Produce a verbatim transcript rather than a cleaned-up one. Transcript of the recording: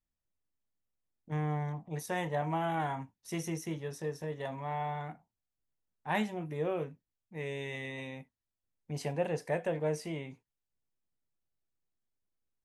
Mm, esa se llama. Sí, sí, sí, yo sé, esa se llama. Ay, se me olvidó. Eh, Misión de rescate, algo así.